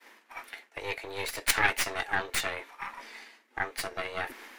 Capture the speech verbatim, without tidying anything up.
that you can use to tighten it onto onto the uh,